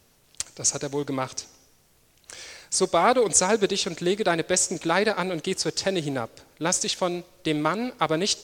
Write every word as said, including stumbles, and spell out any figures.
Das hat er wohl gemacht. So bade und salbe dich und lege deine besten Kleider an und geh zur Tenne hinab. Lass dich von dem Mann aber nicht